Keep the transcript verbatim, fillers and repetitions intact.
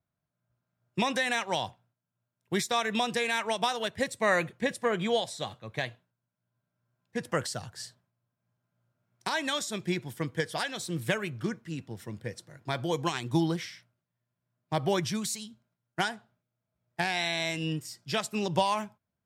Monday Night Raw. We started Monday Night Raw. By the way, Pittsburgh, Pittsburgh, you all suck, okay? Pittsburgh sucks. I know some people from Pittsburgh. I know some very good people from Pittsburgh. My boy Brian Ghoulish. My boy Juicy, right? And Justin LeBar.